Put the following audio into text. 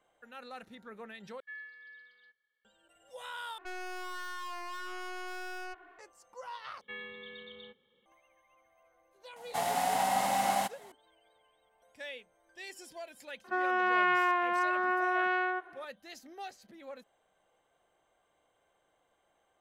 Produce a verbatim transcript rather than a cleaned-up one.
not a lot of people are gonna enjoy. Whoa! It's grass! Okay, this is what it's like to be on the drugs. I've said it before, but this must be what it's